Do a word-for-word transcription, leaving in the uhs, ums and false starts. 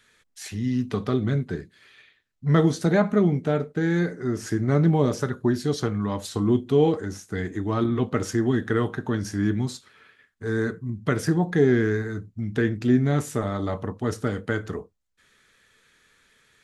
Sí, totalmente. Me gustaría preguntarte, eh, sin ánimo de hacer juicios en lo absoluto, este, igual lo percibo y creo que coincidimos. Eh, percibo que te inclinas a la propuesta de Petro.